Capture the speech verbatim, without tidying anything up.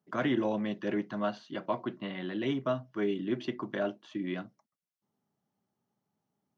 kariloomi tervitamas ja pakuti neile leiba või lüpsiku pealt süüa.